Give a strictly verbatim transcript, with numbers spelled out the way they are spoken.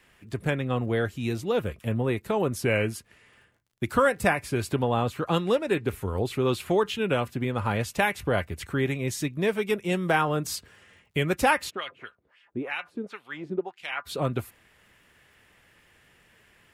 depending on where he is living. And Malia Cohen says, the current tax system allows for unlimited deferrals for those fortunate enough to be in the highest tax brackets, creating a significant imbalance in the tax structure. The absence of reasonable caps on deferrals